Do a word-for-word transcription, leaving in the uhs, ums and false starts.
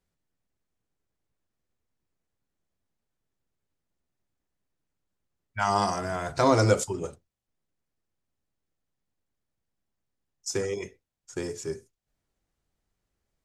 No, no, estamos hablando de fútbol. Sí, sí, sí.